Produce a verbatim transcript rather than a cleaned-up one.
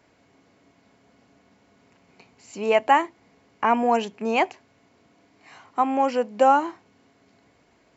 света а может нет а может да